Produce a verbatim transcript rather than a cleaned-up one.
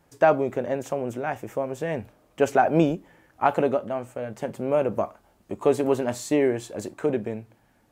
Stab wound can end someone's life, you feel what I'm saying? Just like me, I could have got done for an attempted murder, but because it wasn't as serious as it could have been,